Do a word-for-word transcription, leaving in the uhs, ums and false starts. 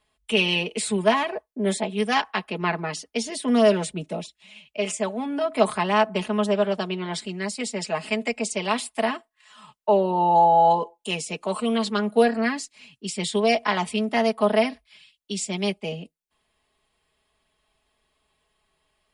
que sudar nos ayuda a quemar más. Ese es uno de los mitos. El segundo, que ojalá dejemos de verlo también en los gimnasios, es la gente que se lastra o que se coge unas mancuernas y se sube a la cinta de correr y se mete